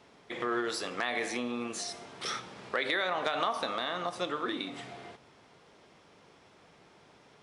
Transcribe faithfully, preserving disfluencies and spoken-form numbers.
Papers and magazines. Right here I don't got nothing, man. Nothing to read.